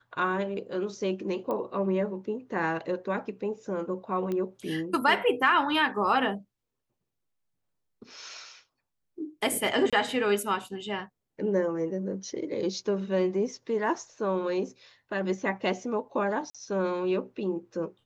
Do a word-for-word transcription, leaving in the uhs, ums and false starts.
Ai, eu não sei que nem qual a unha eu vou pintar. Eu tô aqui pensando qual unha eu Tu vai pinto. pintar a unha agora? É sério, já tirou o esmalte, não já? Não, ainda não tirei. Estou vendo inspirações para ver se aquece meu coração e eu pinto.